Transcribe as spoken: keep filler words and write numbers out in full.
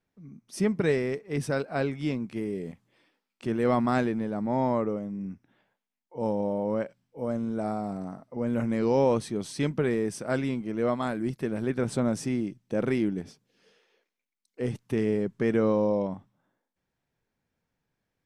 siempre es al- alguien que, que le va mal en el amor o en, o, o en la, o en los negocios. Siempre es alguien que le va mal, ¿viste? Las letras son así, terribles. Este, pero